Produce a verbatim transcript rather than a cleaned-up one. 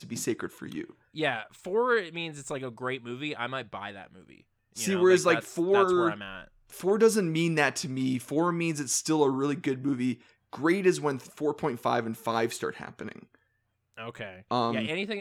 to be sacred for you. Yeah, four it means it's like a great movie. I might buy that movie. You See, know? whereas like, like that's, four, that's where I'm at. Four doesn't mean that to me. Four means it's still a really good movie. Great is when four point five and five start happening. Okay. Um, yeah, anything